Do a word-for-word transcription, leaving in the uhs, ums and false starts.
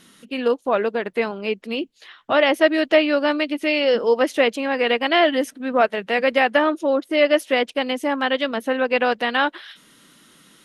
कि लोग फॉलो करते होंगे इतनी। और ऐसा भी होता है योगा में, जैसे ओवर स्ट्रेचिंग वगैरह का ना रिस्क भी बहुत रहता है। अगर ज्यादा हम फोर्स से अगर स्ट्रेच करने से हमारा जो मसल वगैरह होता है ना,